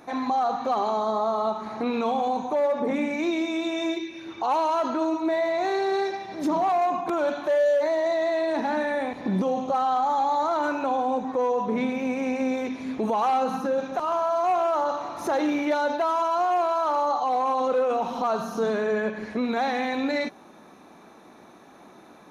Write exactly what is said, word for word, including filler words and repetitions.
मकानों को भी आग में झोंकते हैं, दुकानों को भी वास्ता सैयदा और हसनैन